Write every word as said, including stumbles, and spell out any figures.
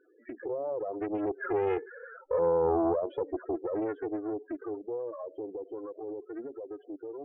ფიქრა, რამდენიმე თვე ამ საკითხის გაიარსებაზე ფიქრობდა, აწონდა-აწონა ყველაფერი და გადაწყვიტა, რომ